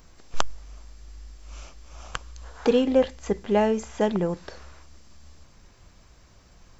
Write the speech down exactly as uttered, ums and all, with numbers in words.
триллер цепляюсь за лед